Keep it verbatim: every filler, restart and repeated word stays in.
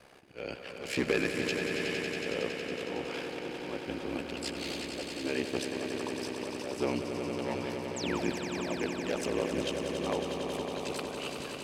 uh, ar fi benefice uh, pentru, mai pentru noi toți. Merită să vedem cum se plantează un om, nu zic, avem viața lor, nici nu au făcut acest lucru.